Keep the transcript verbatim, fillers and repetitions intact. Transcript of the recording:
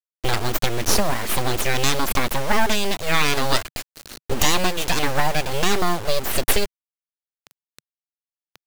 Not once they're mature, so once your enamel starts eroding, you're out of luck. Damaged and eroded enamel leads to tooth